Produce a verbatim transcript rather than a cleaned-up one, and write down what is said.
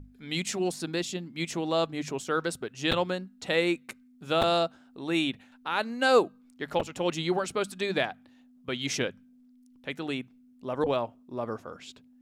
mutual submission, mutual love, mutual service. But gentlemen, take the lead. I know your culture told you you weren't supposed to do that, but you should. Take the lead. Love her well. Love her first.